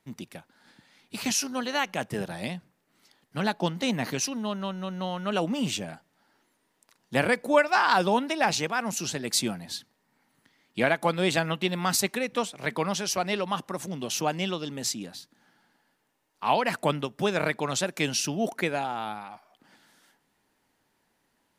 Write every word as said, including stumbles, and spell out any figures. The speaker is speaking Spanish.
Y Jesús no le da cátedra, ¿eh? No la condena, Jesús no, no, no, no, no la humilla. Le recuerda a dónde la llevaron sus elecciones. Y ahora cuando ella no tiene más secretos, reconoce su anhelo más profundo, su anhelo del Mesías. Ahora es cuando puede reconocer que en su búsqueda